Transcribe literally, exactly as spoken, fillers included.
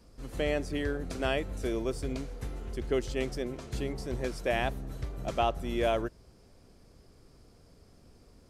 Fans here tonight to listen to Coach Jinks and, Jinks and his staff about the uh,